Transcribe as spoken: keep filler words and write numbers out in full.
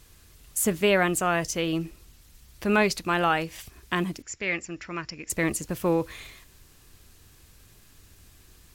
severe anxiety for most of my life and had experienced some traumatic experiences before.